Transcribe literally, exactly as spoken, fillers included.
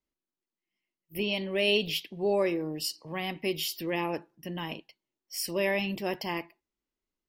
The enraged warriors rampaged throughout the night, swearing to attack